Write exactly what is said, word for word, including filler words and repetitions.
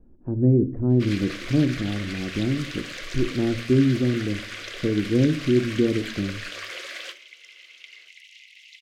I made a kind of a tent out of my blanket, put my things under so the grandkids get it from.